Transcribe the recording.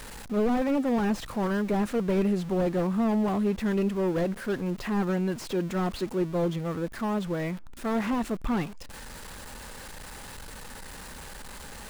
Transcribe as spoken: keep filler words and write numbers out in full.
Arriving at the last corner, Gaffer bade his boy go home while he turned into a red-curtained tavern that stood dropsically bulging over the causeway for half a pint.